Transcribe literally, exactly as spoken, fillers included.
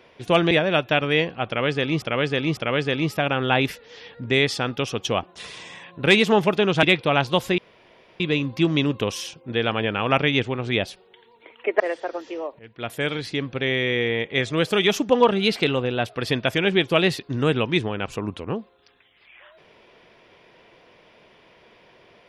Esto al media de la tarde a través del, a través del, a través del Instagram Live de Santos Ochoa. Reyes Monforte nos ha directo a las doce y veintiún minutos de la mañana. Hola Reyes, buenos días. ¿Qué tal estar contigo? El placer siempre es nuestro. Yo supongo, Reyes, que lo de las presentaciones virtuales no es lo mismo en absoluto, ¿no?